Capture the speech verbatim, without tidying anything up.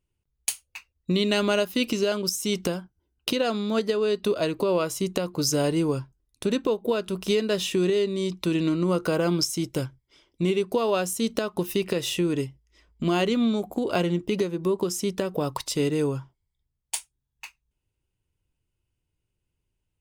Nina marafiki zangu sita, kila mmoja wetu alikuwa wa sita kuzaliwa. Tulipokuwa tukienda shuleni tulinunua kalamu sita. Nilikuwa wa sita kufika shule. Mwalimu mkuu alinipiga viboko sita kwa kuchelewa.